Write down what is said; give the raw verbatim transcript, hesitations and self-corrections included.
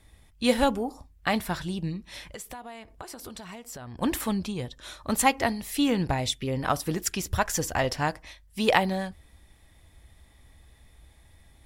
Ihr Hörbuch Einfach lieben ist dabei äußerst unterhaltsam und fundiert und zeigt an vielen Beispielen aus Wilitzkis Praxisalltag, wie eine